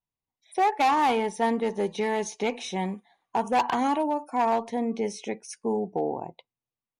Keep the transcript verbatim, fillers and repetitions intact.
Surghai is under the jurisdiction of the Ottawa-Carleton District School Board.